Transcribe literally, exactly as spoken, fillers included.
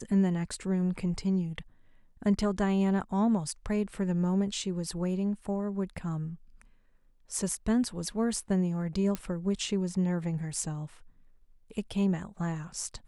in the next room continued, until Diana almost prayed for the moment she was waiting for would come. Suspense was worse than the ordeal for which she was nerving herself. It came at last.